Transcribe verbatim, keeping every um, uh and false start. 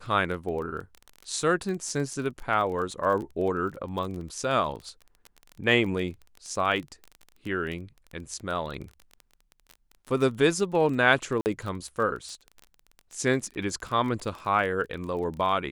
kind of order. Certain sensitive powers are ordered among themselves, namely sight, hearing, and smelling. For the visible naturally comes first, since it is common to higher and lower bodies.